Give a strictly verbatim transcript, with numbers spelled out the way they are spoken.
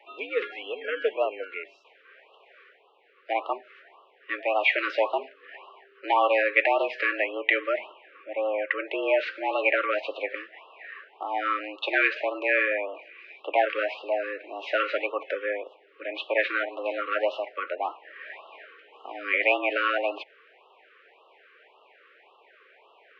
முயற்சியும் ரெண்டு problem case. வணக்கம், என் பேர் அஸ்வின் அசோகன். நான் ஒரு கிட்டாரிஸ்ட் அண்ட் யூடியூபர். ஒரு டுவெண்ட்டி இயர்ஸ்க்கு மேலே கிட்டார் வாசிச்சிட்ருக்கேன். சின்ன வயசுலேருந்து கிட்டார் கிளாஸில் சார் சொல்லிக் கொடுத்தது ஒரு இன்ஸ்பிரேஷனாக இருந்ததெல்லாம் ராஜா சார் பாட்டு தான். இறைநிலா